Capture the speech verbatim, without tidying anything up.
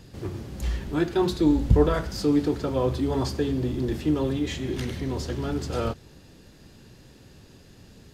When it comes to products, so we talked about you want to stay in the in the female niche, in the female segment. Uh,